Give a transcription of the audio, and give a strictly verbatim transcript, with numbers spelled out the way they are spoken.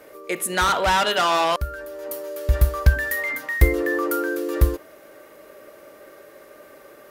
It's not loud at all.